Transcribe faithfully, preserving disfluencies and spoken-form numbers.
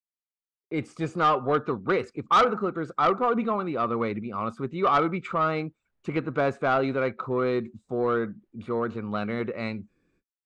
it's just not worth the risk. If I were the Clippers, I would probably be going the other way, to be honest with you. I would be trying to get the best value that I could for George and Leonard, and